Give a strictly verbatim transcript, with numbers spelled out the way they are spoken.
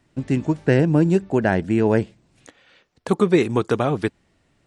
Tin quốc tế mới nhất của đài vê o a. Thưa quý vị, một tờ báo ở Việt